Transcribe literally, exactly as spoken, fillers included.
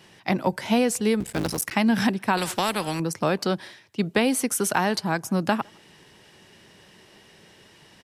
ein okayes Leben führen. Das ist keine radikale Forderung, dass Leute die Basics des Alltags nur da